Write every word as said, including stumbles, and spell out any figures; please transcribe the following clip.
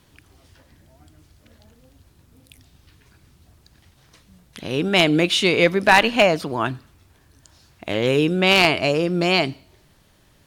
Amen. Make sure everybody has one. Amen. Amen.